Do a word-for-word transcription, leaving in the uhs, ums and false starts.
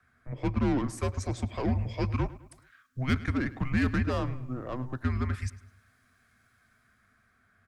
محاضرة الساعة تسعة الصبح أول محاضرة، وغير كده الكلية بعيدة عن عن المكان اللي أنا فيه